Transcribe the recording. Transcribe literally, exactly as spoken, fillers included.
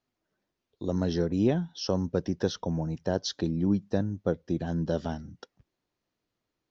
La majoria són petites comunitats que lluiten per tirar endavant.